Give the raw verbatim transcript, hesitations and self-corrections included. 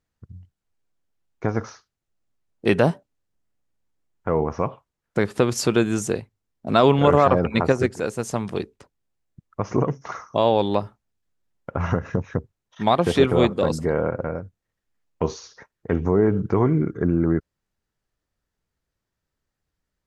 كازاكس. ايه ده؟ هو صح. انت جبتها بالسهولة دي ازاي؟ انا اول أنا مرة مش اعرف عارف، ان حسيت كازكس اساسا فويد. اصلا. اه والله. ما اعرفش ايه شكلك كده الفويد ده محتاج. اصلا. بص، الفويد دول اللي